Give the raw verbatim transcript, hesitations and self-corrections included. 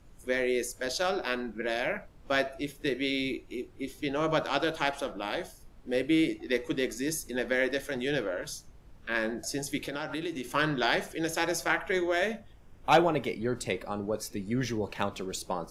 very special and rare. But if they be, if, if you know about other types of life, maybe they could exist in a very different universe. And since we cannot really define life in a satisfactory way, I want to get your take on what's the usual counter response